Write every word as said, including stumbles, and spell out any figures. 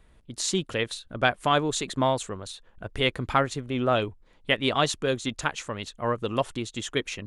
Its sea cliffs, about five or six miles from us, appear comparatively low, yet the icebergs detached from it are of the loftiest description,